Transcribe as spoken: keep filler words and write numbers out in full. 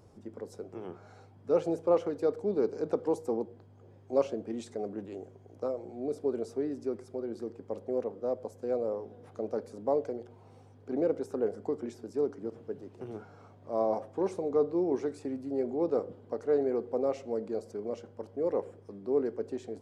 пяти процентов. Mm. Даже не спрашивайте, откуда это, это просто вот наше эмпирическое наблюдение. Да? Мы смотрим свои сделки, смотрим сделки партнеров, да, постоянно в контакте с банками. Примерно представляем, какое количество сделок идет в ипотеке. Mm. А в прошлом году, уже к середине года, по крайней мере, вот по нашему агентству и у наших партнеров, доля ипотечных